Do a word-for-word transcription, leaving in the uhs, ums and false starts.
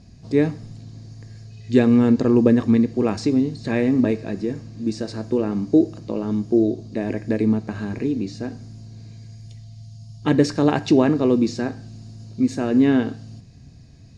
ya. Jangan terlalu banyak manipulasi, cahaya yang baik aja. Bisa satu lampu atau lampu direct dari matahari bisa. Ada skala acuan kalau bisa. Misalnya